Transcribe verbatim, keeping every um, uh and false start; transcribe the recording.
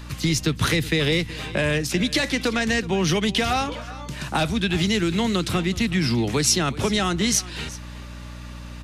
Artiste préféré. Euh, c'est Mika qui est aux manettes. Bonjour Mika. À vous de deviner le nom de notre invité du jour. Voici un premier indice.